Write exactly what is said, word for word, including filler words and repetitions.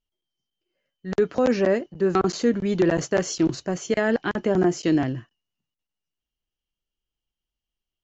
Le projet devint celui de la Station spatiale internationale.